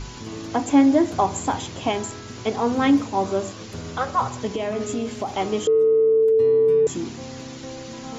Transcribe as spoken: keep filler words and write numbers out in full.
Attendance of such camps and online courses are not a guarantee for admission.